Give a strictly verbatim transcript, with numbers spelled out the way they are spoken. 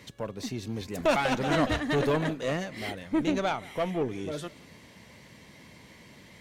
esport de sis més llampants, no, tothom, eh? Vale. Vinga, va, quan vulguis.